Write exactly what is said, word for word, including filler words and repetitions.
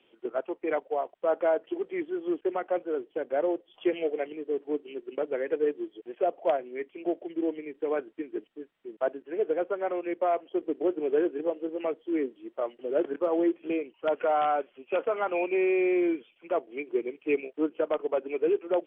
dzakatopera kwako. Saka tiri kuti isusu semakanzera tichagarawo tichemwa kuna minista kuti dzimwe dzimba dzakaita saidzodzo dzisapwanywe, tingokumbirawo minista vadzipinze musystem. But dzinenge dzakasanganawo nepamusoro pebhoo, dzimwe dzacho dziri pamusoro pemasuweji, pamwe dzacho dziri paweight lane, saka dzichasanganawo nezvisingabvumidzwe nemutemo, so dzichabatwa. But dzimwe dzacho toda